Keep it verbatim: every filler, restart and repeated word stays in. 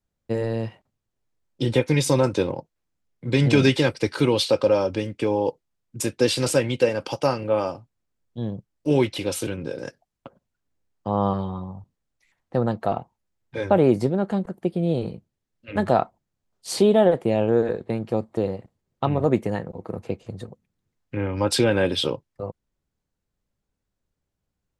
えいや、逆にそう、なんていうの、勉強でーうん、きなくて苦労したから勉強絶対しなさいみたいなパターンがうん。多い気がするんだよね。ああ。でもなんか、やっぱうん。り自分の感覚的に、うん。なんか、強いられてやる勉強って、あんまうん。伸びてないの、僕の経験上。うん、間違いないでしょそう